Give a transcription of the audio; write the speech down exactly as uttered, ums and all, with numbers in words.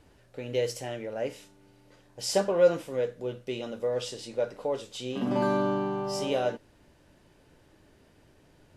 Green Day's Time of Your Life. A simple rhythm for it would be on the verses. You've got the chords of G, C odd,